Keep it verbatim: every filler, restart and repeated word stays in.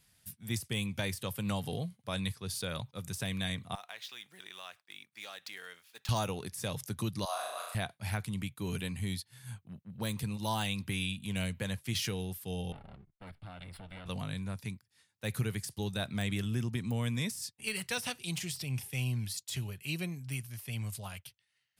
this being based off a novel by Nicholas Searle of the same name, I actually really like the the idea of the title itself, The Good Liar. How, how can you be good, and who's when can lying be, you know, beneficial for both parties or the other one? And I think they could have explored that maybe a little bit more in this. It, it does have interesting themes to it, even the, the theme of like